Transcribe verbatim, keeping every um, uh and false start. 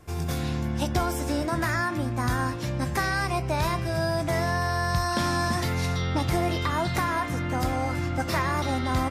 一筋の涙流れてくる、巡り合う数と別れの